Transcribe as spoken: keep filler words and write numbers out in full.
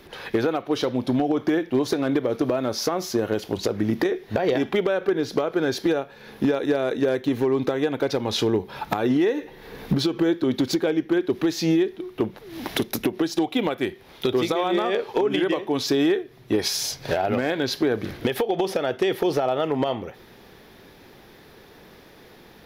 Et ça n'approche à mutu moko te, to sengande bato ba na sens et responsabilité. Et puis ba peine ba peine esprit il y a il y a il y a qui volontariat na kati ya masolo. Aye biso pe to to tikali pe to pesier to to to pesi to kimate. To zawana on dirait ba conseiller. Yes. Mais n'esprit bien. Mais faut que bo sanate, faut zalana nos membres.